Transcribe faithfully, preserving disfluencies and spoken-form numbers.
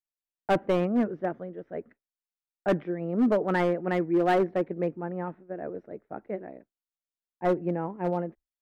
a thing. It was definitely just like a dream. But when I when I realized I could make money off of it, I was like, fuck it. I, I you know, I wanted to